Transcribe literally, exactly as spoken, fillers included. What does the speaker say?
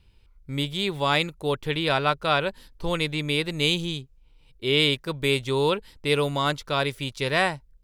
मिगी वाइन कोठड़ी आह्‌ला घर थ्होने दी मेद नेईं ही, एह् इक बेजोड़ ते रोमांचकारी फीचर ऐ।